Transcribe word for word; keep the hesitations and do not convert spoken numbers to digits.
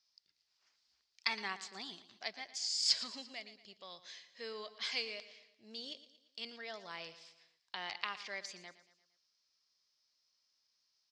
And that's lame. I've met so many people who I meet in real life uh, after I've seen their